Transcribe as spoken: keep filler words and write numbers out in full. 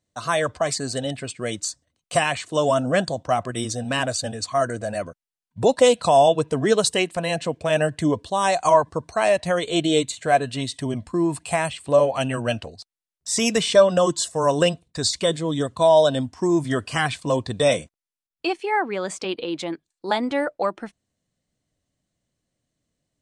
The higher prices and interest rates, cash flow on rental properties in Madison is harder than ever. Book a call with the Real Estate Financial Planner to apply our proprietary eighty-eight strategies to improve cash flow on your rentals. See the show notes for a link to schedule your call and improve your cash flow today. If you're a real estate agent, lender, or professional,